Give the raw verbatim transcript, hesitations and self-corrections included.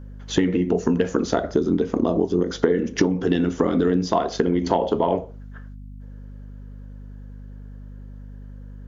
seeing people from different sectors and different levels of experience jumping in and throwing their insights in, and we talked about